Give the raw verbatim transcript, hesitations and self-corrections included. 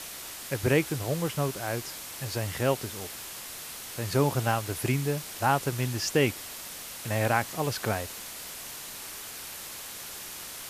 Er breekt een hongersnood uit en zijn geld is op. Zijn zogenaamde vrienden laten hem in de steek en hij raakt alles kwijt.